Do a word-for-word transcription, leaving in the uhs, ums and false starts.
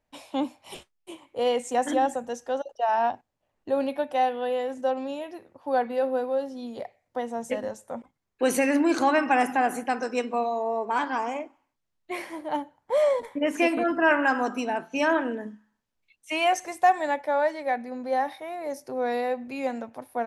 Eh, sí hacía bastantes cosas, ya lo único que hago es dormir, jugar videojuegos y pues hacer esto. Pues eres muy joven para estar así tanto tiempo vaga, ¿eh? Tienes que Sí. encontrar una motivación. Sí, es que también acabo de llegar de un viaje, estuve viviendo por fuera